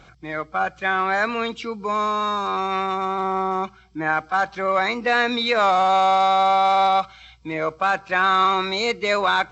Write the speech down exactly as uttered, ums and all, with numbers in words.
Meu patrão é muito bom, minha patroa ainda é melhor. Meu patrão me deu a